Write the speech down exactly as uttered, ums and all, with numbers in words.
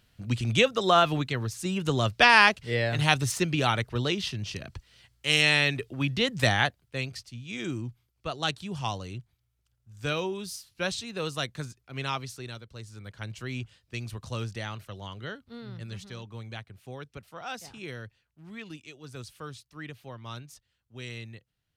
We can give the love and we can receive the love back yeah. and have the symbiotic relationship. And we did that thanks to you. But like you, Holly, those, especially those like, because, I mean, obviously in other places in the country, things were closed down for longer mm, and they're mm-hmm. still going back and forth. But for us yeah. here, really, it was those first three to four months when